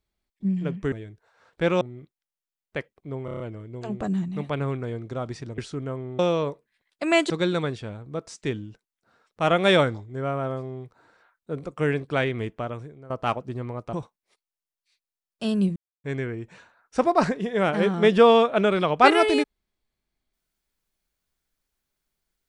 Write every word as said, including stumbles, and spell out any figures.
nag-per yun. Pero tech nung ano nung nung panahon, nung panahon na yun, grabe silang pursue ng uh, eh, medyo sugal naman siya, but still parang ngayon, di ba, parang the current climate, parang natatakot din yung mga tao. Anyway. Anyway. So pa pa, uh, medyo ano rin ako. Paano natin